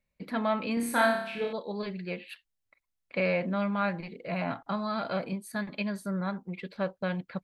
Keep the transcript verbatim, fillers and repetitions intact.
E, tamam, insan kilolu olabilir. E, normaldir. E, ama e, insan en azından vücut hatlarını